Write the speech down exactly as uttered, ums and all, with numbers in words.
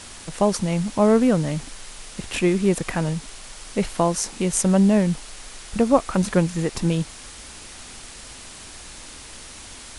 a false name or a real name? If true, he is a canon. If false, he is some unknown. But of what consequence is it to me?